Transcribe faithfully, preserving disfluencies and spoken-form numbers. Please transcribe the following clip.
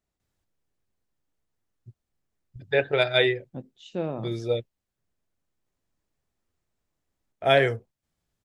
بتخلق، ايوه. अच्छा। بالظبط. ايوه.